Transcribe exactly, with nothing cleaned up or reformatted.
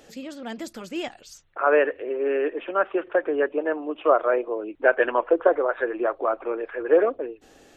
durante estos días. A ver, eh, es una fiesta que ya tiene mucho arraigo y ya tenemos fecha que va a ser el día cuatro de febrero. Eh,